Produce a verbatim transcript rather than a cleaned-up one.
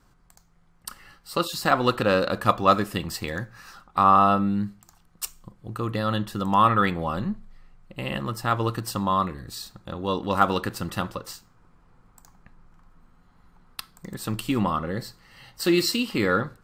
So let's just have a look at a, a couple other things here. Um, we'll go down into the monitoring one, and let's have a look at some monitors. Uh, we'll, we'll have a look at some templates. Here's some Q monitors. So you see here,